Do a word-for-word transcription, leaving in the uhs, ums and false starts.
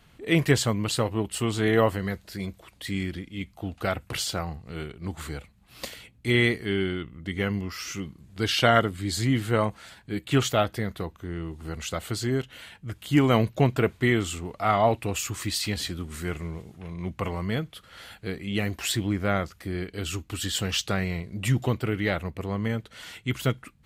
A intenção de Marcelo Rebelo de Sousa é, obviamente, incutir e colocar pressão uh, no governo. É, uh, digamos, deixar visível uh, que ele está atento ao que o governo está a fazer, de que ele é um contrapeso à autossuficiência do governo no Parlamento uh, e à impossibilidade que as oposições têm de o contrariar no Parlamento e, portanto,